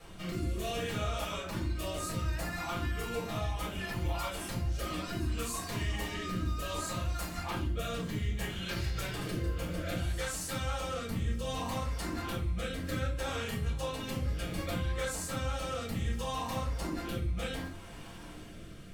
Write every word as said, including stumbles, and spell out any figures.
الرايات انتصر، علوها علو علو، شعب فلسطين انتصر عالباغين اللي احتلوا. القسامي ظهر لما الكتايب طلوا، لما القسامي ظهر لما